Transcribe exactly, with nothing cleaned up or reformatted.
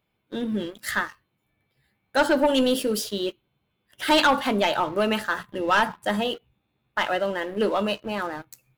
อือหือค่ะก็คือพรุ่งนี้มีคิวชีตให้เอาแผ่นใหญ่ออกด้วยไหมคะหรือว่าจะให้แปะไว้ตรงนั้นหรือว่าไม่ไม่เอาแล้ว